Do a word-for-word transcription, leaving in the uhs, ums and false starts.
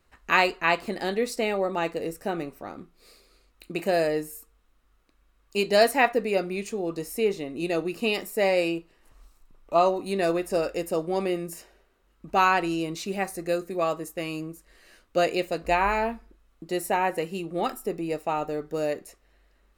I, I can understand where Micah is coming from, because it does have to be a mutual decision. You know, we can't say, oh, you know, it's a, it's a woman's body and she has to go through all these things. But if a guy decides that he wants to be a father, but